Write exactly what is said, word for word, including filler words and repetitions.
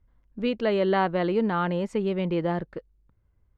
வீட்ல எல்லா வேலையும் நானே செய்ய வேண்டியதா இருக்கு.